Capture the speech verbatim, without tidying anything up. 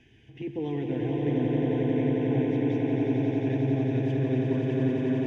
People over there helping cancers. That's really important.